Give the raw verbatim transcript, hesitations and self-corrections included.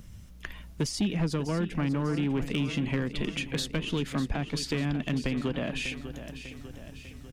The seat has a large minority with Asian heritage, especially from Pakistan and Bangladesh.